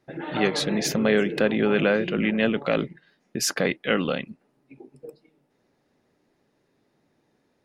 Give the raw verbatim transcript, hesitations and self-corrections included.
Y accionista mayoritario de la aerolínea local Sky Airline.